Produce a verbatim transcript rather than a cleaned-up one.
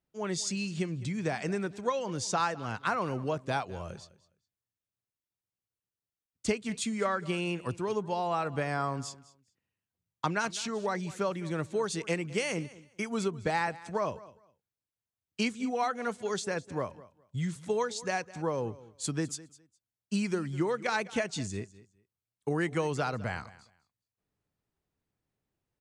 want to see him do that. And then the throw on the sideline, I don't know what that was. Take your two-yard gain or throw the ball out of bounds. I'm not sure why he felt he was going to force it. And again, it was a bad throw. If you are going to force that throw, you force that throw so that either your guy catches it or it goes out of bounds.